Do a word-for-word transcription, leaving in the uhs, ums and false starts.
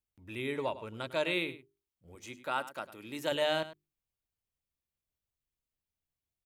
Blade वापरनाका रे. म्हजी कात कातरली जाल्यार?